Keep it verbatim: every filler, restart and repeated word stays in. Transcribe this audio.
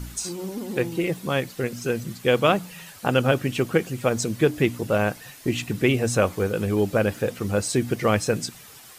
Vicky, if my experience turns to go by, and I'm hoping she'll quickly find some good people there who she can be herself with and who will benefit from her super dry sense